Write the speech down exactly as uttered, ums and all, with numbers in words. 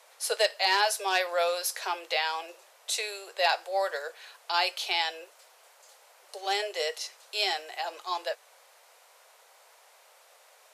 so that as my rows come down to that border, I can blend it in on the